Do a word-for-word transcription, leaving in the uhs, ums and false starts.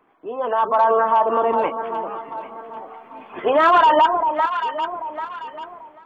Niña na parang nga hari mo rin eh. Inawar Allah.